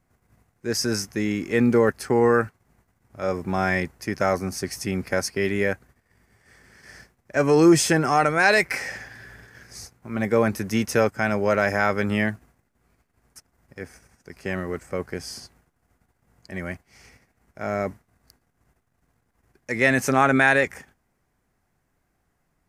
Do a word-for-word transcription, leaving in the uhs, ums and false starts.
This is the indoor tour of my two thousand sixteen Cascadia Evolution Automatic. I'm going to go into detail kind of what I have in here, if the camera would focus. Anyway, uh, again, it's an automatic.